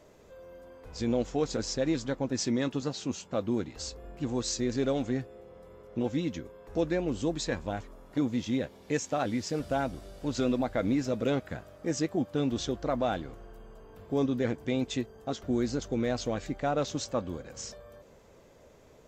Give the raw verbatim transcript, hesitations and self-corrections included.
Se não fosse as séries de acontecimentos assustadores que vocês irão ver no vídeo, podemos observar que o vigia está ali sentado, usando uma camisa branca, executando seu trabalho. Quando de repente, as coisas começam a ficar assustadoras.